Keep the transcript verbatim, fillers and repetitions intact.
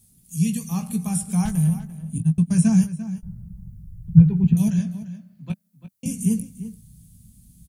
ये जो आपके पास कार्ड है ये ना तो पैसा है ना तो कुछ और है, ये एक